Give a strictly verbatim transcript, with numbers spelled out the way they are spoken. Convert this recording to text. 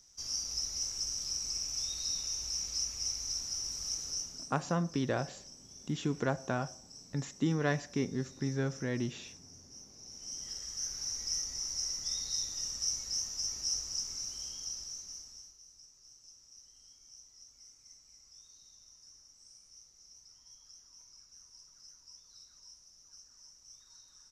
Asam pedas, tissue prata, and steamed rice cake with preserved radish.